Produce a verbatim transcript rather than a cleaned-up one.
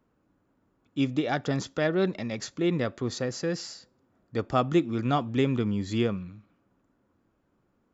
If they are transparent and explain their processes, the public will not blame the museum.